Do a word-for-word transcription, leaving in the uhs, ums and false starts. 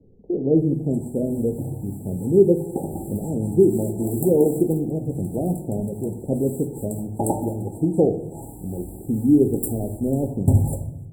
raising the point saying that you come to me, but and I indeed might be as well, given what happened last time at the public attendance of younger people. And those two years have passed now since